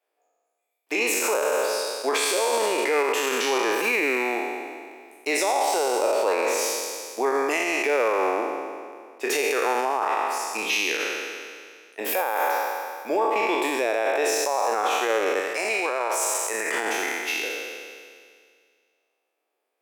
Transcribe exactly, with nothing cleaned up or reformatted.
These cliffs, where so many go to enjoy the view, is also a place where many go to take their own lives each year. In fact, more people do that at this spot in Australia than anywhere else in the country each year.